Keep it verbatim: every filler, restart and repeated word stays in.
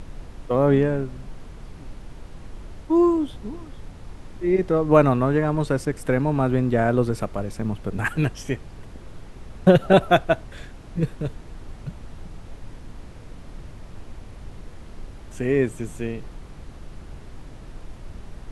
Todavía. Uh, uh, sí, to- bueno, no llegamos a ese extremo, más bien ya los desaparecemos, pero nada, no es cierto. Sí, sí, sí.